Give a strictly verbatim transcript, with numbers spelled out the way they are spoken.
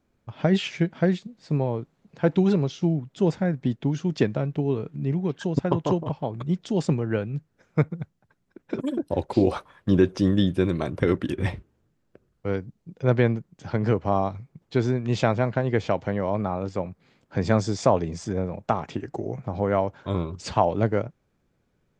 还学还什么？还读什么书？做菜比读书简单多了。你如果做菜都做不好，你做什么人？好酷啊！你的经历真的蛮特别的。呃，那边很可怕，就是你想象看一个小朋友要拿那种很像是少林寺那种大铁锅，然后要嗯，炒那个